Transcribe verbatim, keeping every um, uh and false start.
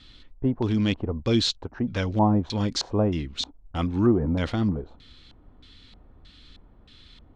People who make it a boast to treat their wives like slaves and ruin their families.